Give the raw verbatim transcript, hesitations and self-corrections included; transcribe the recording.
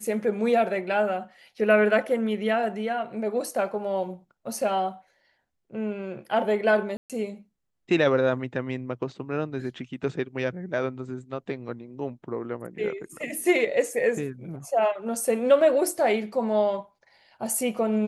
siempre muy arreglada. Yo la verdad que en mi día a día me gusta como, o sea, mm, arreglarme, sí. Sí, la verdad, a mí también me acostumbraron desde chiquitos a ir muy arreglado, entonces no tengo ningún problema en ir Sí, arreglado. sí, sí, es, es, Sí, o no. sea, no sé, no me gusta ir como así con